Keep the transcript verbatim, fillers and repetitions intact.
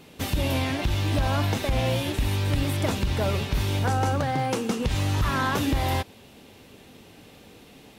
In your face, please don't go away. I'm